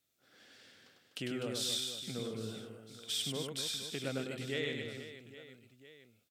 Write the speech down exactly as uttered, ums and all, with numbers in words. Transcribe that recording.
givet os noget smukt, et eller andet ideal,